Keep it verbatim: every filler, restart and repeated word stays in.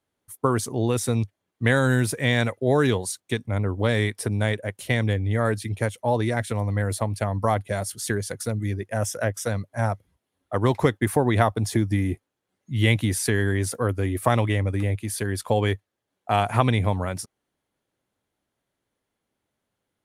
first listen. Mariners and Orioles getting underway tonight at Camden Yards. You can catch all the action on the Mariners hometown broadcast with SiriusXM via the S X M app. Uh, real quick, before we hop into the Yankees series or the final game of the Yankees series, Colby, uh, how many home runs?